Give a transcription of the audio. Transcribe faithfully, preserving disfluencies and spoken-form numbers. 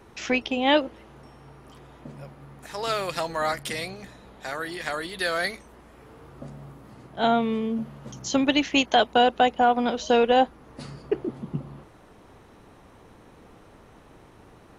freaking out. Hello, Helmarock King. How are you? How are you doing? Um, somebody feed that bird bicarbonate of soda.